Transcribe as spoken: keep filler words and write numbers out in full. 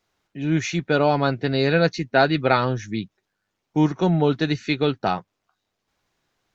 Riuscì però a mantenere la città di Braunschweig, pur con molte difficoltà.